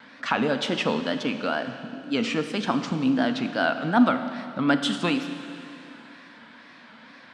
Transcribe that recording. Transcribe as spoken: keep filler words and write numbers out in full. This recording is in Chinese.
卡列尔切丘的这个也是非常出名的这个 number。那么之所以